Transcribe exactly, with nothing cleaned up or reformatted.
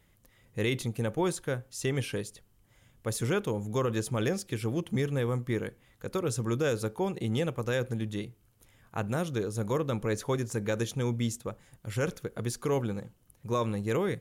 Рейтинг Кинопоиска семь и шесть. По сюжету в городе Смоленске живут мирные вампиры, которые соблюдают закон и не нападают на людей. Однажды за городом происходит загадочное убийство, жертвы обескровлены. Главные герои